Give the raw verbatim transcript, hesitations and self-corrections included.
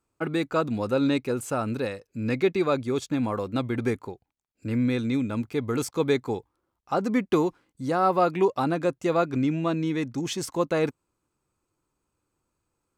ಮಾಡ್ಬೇಕಾದ್ ಮೊದಲ್ನೇ ಕೆಲ್ಸ ಅಂದ್ರೆ ನೆಗೆಟಿವ್ ಆಗ್ ಯೋಚ್ನೆ ಮಾಡೋದ್ನ ಬಿಡ್ಬೇಕು. ನಿಮ್ಮೇಲ್ ನೀವ್ ನಂಬ್ಕೆ ಬೆಳುಸ್ಕೋಬೇಕು. ಅದ್ಬಿಟ್ಟು ಯಾವಾಗ್ಲೂ ಅನಗತ್ಯವಾಗ್ ನಿಮ್ಮನ್ ನೀವೇ ದೂಷಿಸ್ಕೊತಾ ಇರ್